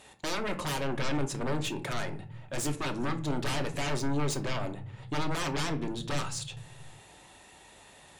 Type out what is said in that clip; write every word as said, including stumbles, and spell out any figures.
Armor-clad in garments of an ancient kind, as if they'd lived and died a thousand years agone, yet are now rotted into dust.